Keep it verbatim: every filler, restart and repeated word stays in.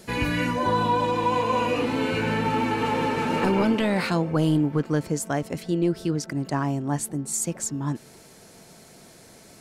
I wonder how Wayne would live his life if he knew he was going to die in less than six months.